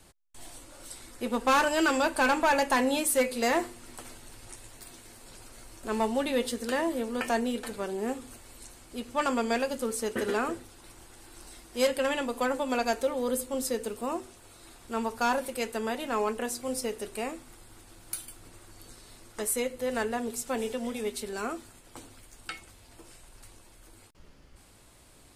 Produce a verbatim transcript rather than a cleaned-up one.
இப்போ பாருங்க நம்ம கடம்பால தண்ணியே சேர்க்கல. நம்ம மூடி வச்சதுல எவ்வளவு தண்ணி இருக்கு பாருங்க. இப்போ நம்ம மிளகுத்தூள் சேர்த்துடலாம். ஏற்கனவே நம்ம குழம்பு மிளகாத்தூள் ஒரு ஸ்பூன் சேர்த்துருக்கோம். நம்ம காரத்துக்கு ஏற்ற மாதிரி நான் ஒன்றரை ஸ்பூன் சேர்த்துருக்கேன். இப்போ சேர்த்து நல்லா மிக்ஸ் பண்ணிட்டு மூடி வச்சிடலாம்.